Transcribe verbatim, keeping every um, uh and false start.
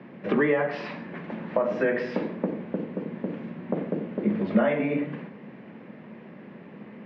three x plus six equals ninety.